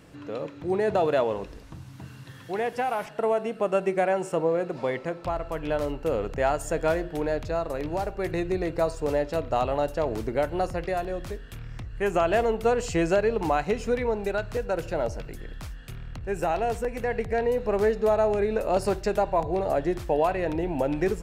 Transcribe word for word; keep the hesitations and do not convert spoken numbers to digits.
तर पुणे दौऱ्यावर होते. पुण्याच्या राष्ट्रवादी पदाधिकाऱ्यांसमवेत बैठक पार पडल्यानंतर ते आज सकाळी पुण्याच्या रविवार पेठेतील एका सोन्याच्या दालनाच्या उद्घाटनासाठी आले होते. हे झाल्यानंतर शेजारील माहेश्वरी मंदिरात ते दर्शनासाठी गेले. ते झालं असं की त्या ठिकाणी प्रवेशद्वारावरील अस्वच्छता पाहून अजित पवार यांनी मंदिर